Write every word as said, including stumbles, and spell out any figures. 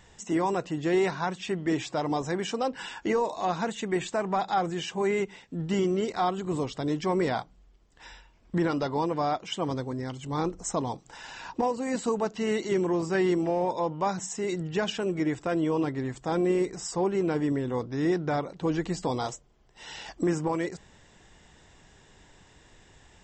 یا نتیجه هرچی بیشتر مذهبی شدن یا هرچی بیشتر به ارزش‌های دینی ارج گذاشتن جامعه. بینندگان و شنوندگان ارجمند سلام. موضوع صحبت امروزه ما بحث جشن گرفتن یا نگرفتن سال نو میلادی در تاجیکستان است. میزبان